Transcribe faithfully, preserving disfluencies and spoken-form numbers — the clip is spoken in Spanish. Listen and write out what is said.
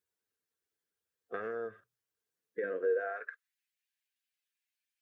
Ah, Fear of the Dark.